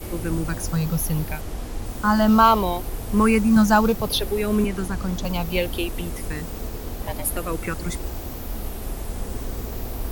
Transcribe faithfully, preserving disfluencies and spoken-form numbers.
wymówek swojego synka. Ale mamo, moje dinozaury potrzebują mnie do zakończenia wielkiej bitwy, protestował Piotruś.